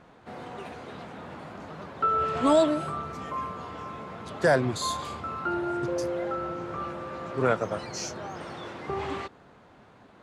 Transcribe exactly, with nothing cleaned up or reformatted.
Ne oluyor? Gelmez. Bitti. Buraya kadarmış.